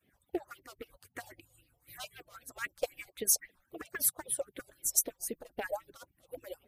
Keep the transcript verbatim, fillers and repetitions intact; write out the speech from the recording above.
com muita habilidade, regras, maquetes, como é que os consultores estão se preparando, ou melhor,